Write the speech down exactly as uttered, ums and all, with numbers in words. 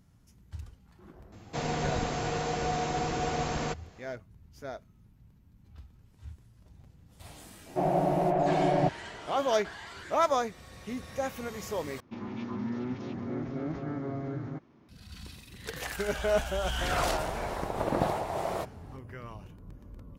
Yo, what's up? Oh boy! Oh boy! He definitely saw me. Oh god.